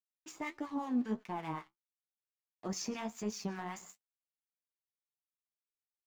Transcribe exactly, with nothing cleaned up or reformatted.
対策本部からお知らせします。